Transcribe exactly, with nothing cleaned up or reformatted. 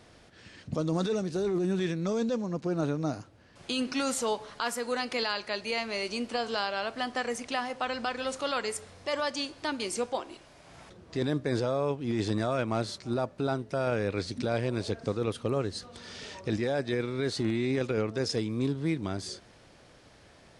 Cuando más de la mitad de los dueños dicen no vendemos, no pueden hacer nada. Incluso aseguran que la alcaldía de Medellín trasladará la planta de reciclaje para el barrio Los Colores, pero allí también se oponen. Tienen pensado y diseñado además la planta de reciclaje en el sector de Los Colores. El día de ayer recibí alrededor de seis mil firmas